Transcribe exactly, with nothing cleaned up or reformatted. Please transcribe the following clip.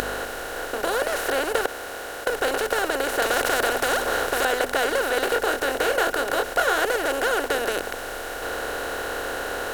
Bonus రెండు పెంచుతామనే సమాచారంతో వాళ్ళ కళ్ళు వెలిగిపోతుంటే నాకు గొప్ప ఆనందంగా ఉంటుంది.